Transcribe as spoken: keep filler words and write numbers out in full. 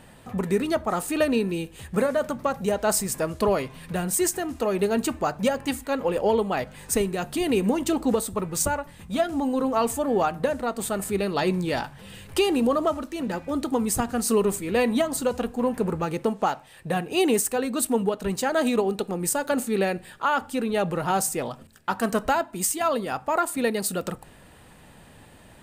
Berdirinya para villain ini berada tepat di atas sistem Troy, dan sistem Troy dengan cepat diaktifkan oleh All Might, sehingga kini muncul kubah super besar yang mengurung All For One dan ratusan villain lainnya. Kini Monoma bertindak untuk memisahkan seluruh villain yang sudah terkurung ke berbagai tempat, dan ini sekaligus membuat rencana Hiro untuk memisahkan villain akhirnya berhasil. Akan tetapi sialnya, para villain yang sudah terkurung